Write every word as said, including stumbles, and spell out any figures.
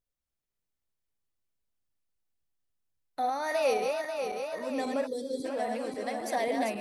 अरे वो number one से गाने होते हैं ना, वो सारे